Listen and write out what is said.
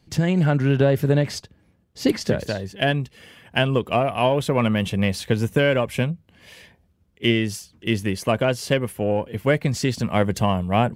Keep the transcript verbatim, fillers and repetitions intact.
eighteen hundred a day for the next six days. Six days. And and look, I, I also want to mention this because the third option is is this. Like I said before, if we're consistent over time, right?